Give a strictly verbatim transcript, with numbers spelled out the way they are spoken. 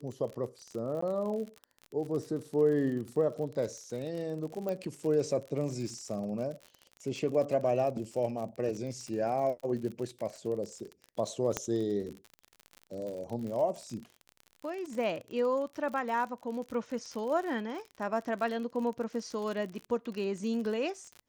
com sua profissão? Ou você foi, foi acontecendo? Como é que foi essa transição, né? Você chegou a trabalhar de forma presencial e depois passou a ser, passou a ser é, home office? Pois é, eu trabalhava como professora, né? Estava trabalhando como professora de português e inglês